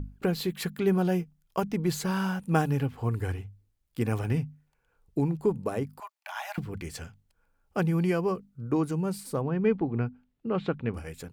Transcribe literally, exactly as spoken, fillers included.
प्रशिक्षकले मलाई अति बिस्वाद मानेर फोन गरे किनभने उनको बाइकको टायर फुटेछ अनि उनी अब डोजोमा समयमै पुग्न नसक्ने भएछन्।